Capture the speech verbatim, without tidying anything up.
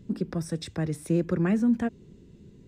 O que possa te parecer, por mais antagônico